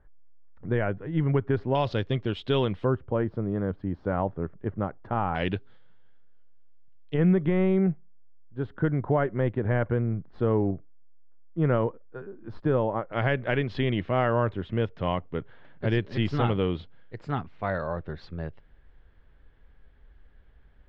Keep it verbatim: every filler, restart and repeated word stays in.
They had, even with this loss, I think they're still in first place in the N F C South, or if not tied. In the game, just couldn't quite make it happen. So, you know, uh, still, I, I had I didn't see any fire Arthur Smith talk, but it's, I did see some not, of those. It's not fire Arthur Smith.